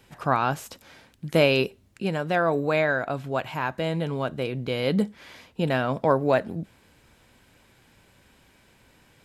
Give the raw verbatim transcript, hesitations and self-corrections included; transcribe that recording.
crossed, they, you know, they're aware of what happened and what they did, you know, or what